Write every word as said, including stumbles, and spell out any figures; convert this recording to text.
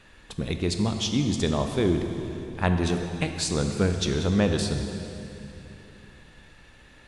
Nutmeg is much used in our food and is of excellent virtue as a medicine.